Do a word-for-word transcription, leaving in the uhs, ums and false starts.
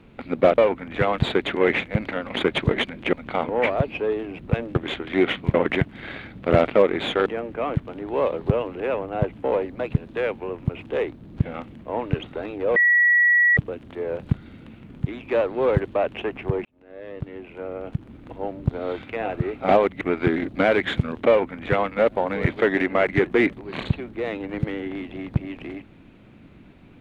about Logan Jones' situation, internal situation in Georgia Congress. Oh, I'd say his thing service was useful in Georgia, but I thought he served. Young congressman, he was. Well, hell, a nice boy. He's making a terrible of a mistake yeah. on this thing. He ought to, but uh, he's got worried about the situation there in his uh, home uh, county. I would give the Maddox and the Republicans joining up on him. He figured he might get beat. With the two ganging him, he'd, he'd, he'd, he'd